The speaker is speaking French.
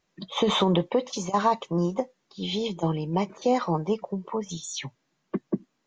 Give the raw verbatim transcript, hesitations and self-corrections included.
Ce sont de petits arachnides qui vivent dans les matières en décomposition.